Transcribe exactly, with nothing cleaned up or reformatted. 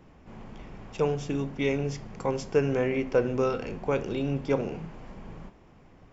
Cheong Soo Pieng Constance Mary Turnbull and Quek Ling Kiong